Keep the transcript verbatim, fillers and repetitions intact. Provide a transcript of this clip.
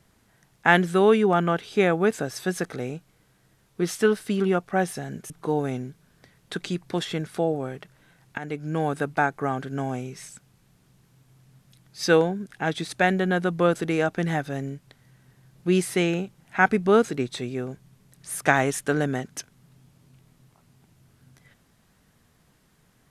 And though you are not here with us physically, we still feel your presence going to keep pushing forward and ignore the background noise. So, as you spend another birthday up in heaven, we say happy birthday to you. Sky's the limit.